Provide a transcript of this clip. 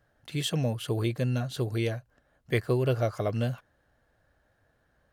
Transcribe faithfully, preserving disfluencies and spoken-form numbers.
थि समाव सौहैगोन ना सौहैया बेखौ रोखा खालामनो